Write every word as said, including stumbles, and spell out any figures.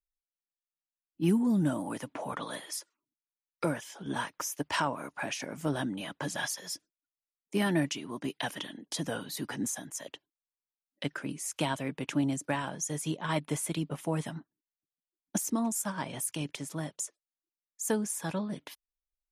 You will know where the portal is. Earth lacks the power pressure Volumnia possesses. The energy will be evident to those who can sense it. A crease gathered between his brows as he eyed the city before them. A small sigh escaped his lips, so subtle it